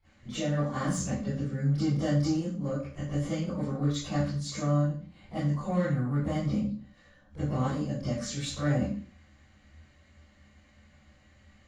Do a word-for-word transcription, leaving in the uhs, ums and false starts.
general aspect of the room did Dundee look at the thing over which Captain Strawn and the coroner were bending, the body of Dexter Sprague.